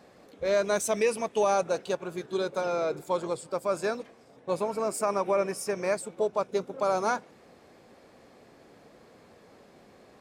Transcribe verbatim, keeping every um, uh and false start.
É, nessa mesma toada que a Prefeitura tá, de Foz do Iguaçu está fazendo, nós vamos lançar agora nesse semestre o Poupa Tempo Paraná,